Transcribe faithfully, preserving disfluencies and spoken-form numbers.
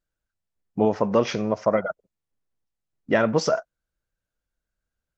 ما بفضلش ان انا اتفرج عليه. يعني بص،